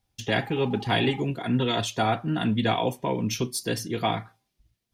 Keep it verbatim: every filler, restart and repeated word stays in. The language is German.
stärkere Beteiligung anderer Staaten an Wiederaufbau und Schutz des Irak.